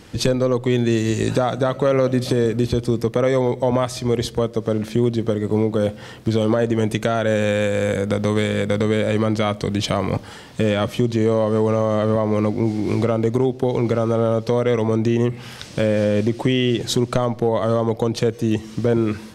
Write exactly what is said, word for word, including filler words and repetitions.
Dicendolo quindi già, già quello dice, dice tutto, però io ho massimo rispetto per il Fiuggi, perché comunque bisogna mai dimenticare da dove, da dove hai mangiato, diciamo. E a Fiuggi io avevo una, avevamo un, un grande gruppo, un grande allenatore, Romondini, e di qui sul campo avevamo concetti ben